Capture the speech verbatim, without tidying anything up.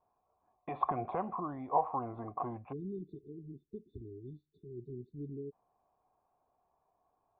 Its contemporary offerings include German to Elvis Dictionaries, titled With No